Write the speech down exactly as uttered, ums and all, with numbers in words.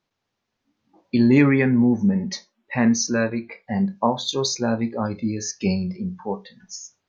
Illyrian movement, Pan-Slavic and Austro-Slavic ideas gained importance.